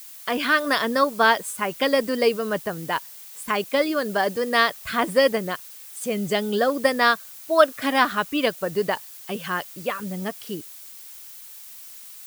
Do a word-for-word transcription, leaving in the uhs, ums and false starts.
ꯑꯩꯍꯥꯛꯅ ꯑꯅꯧꯕ ꯁꯥꯏꯀꯜ ꯑꯗꯨ ꯂꯩꯕ ꯃꯇꯝꯗ ꯁꯥꯏꯀꯜ ꯌꯣꯟꯕ ꯑꯗꯨꯅ ꯊꯥꯖꯗꯅ ꯁꯦꯟꯖꯪ ꯂꯧꯗꯅ ꯄꯣꯠ ꯈꯔ ꯍꯥꯞꯄꯤꯔꯛꯄꯗꯨꯗ ꯑꯩꯍꯥꯛ ꯌꯥꯝꯅ ꯉꯛꯈꯤ ꯫